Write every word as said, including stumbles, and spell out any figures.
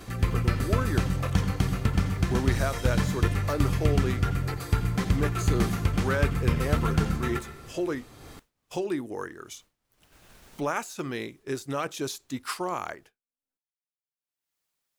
For the warrior culture, where we have that sort of unholy mix of red and amber that creates holy, holy warriors, blasphemy is not just decried,